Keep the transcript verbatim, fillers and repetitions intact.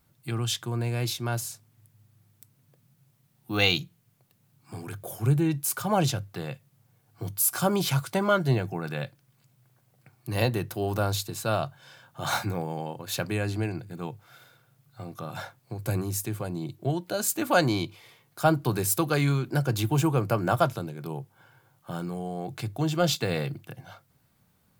よろしくお願いします。Wait。もう俺これで掴まれちゃって、もうつかみひゃくてん満点じゃんこれで。ね、で登壇してさ、あのー、喋り始めるんだけど、なんか大谷ステファニー、太田ステファニーカントですとかいうなんか自己紹介も多分なかったんだけど、あのー、結婚しましてみたいな。